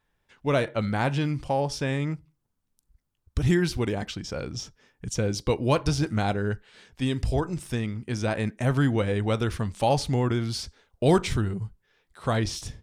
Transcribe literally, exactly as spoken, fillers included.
what I imagine Paul saying. But here's what he actually says. It says, but what does it matter? The important thing is that in every way, whether from false motives or true, Christ